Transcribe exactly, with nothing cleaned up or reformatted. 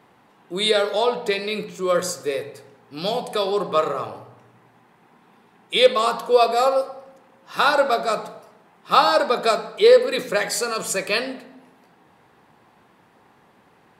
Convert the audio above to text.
we are all tending towards death. मौत का ओर बढ़ रहा हूं. ये बात को अगर हर वक्त, हर वक्त, every fraction of second,